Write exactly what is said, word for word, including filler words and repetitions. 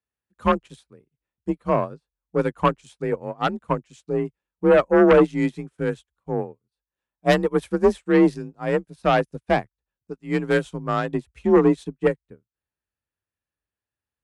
consciously, because, whether consciously or unconsciously, we are always using first cause. And it was for this reason I emphasized the fact that the universal mind is purely subjective.